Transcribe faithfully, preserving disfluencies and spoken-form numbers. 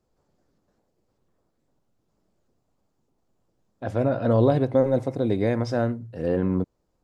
فانا انا والله بتمنى الفتره اللي جايه مثلا